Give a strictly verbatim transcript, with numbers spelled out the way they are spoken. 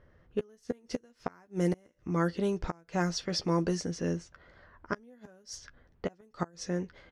You're listening to the five-minute marketing podcast for small businesses. I'm your host, Devin Carson,